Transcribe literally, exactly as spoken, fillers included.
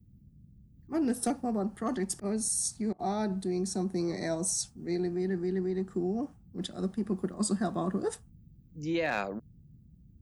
Well, let's talk more about projects, because you are doing something else really, really, really, really cool, which other people could also help out with. Yeah.